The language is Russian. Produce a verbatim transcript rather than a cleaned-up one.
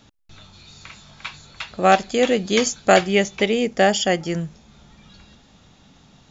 квартира десять подъезд три этаж один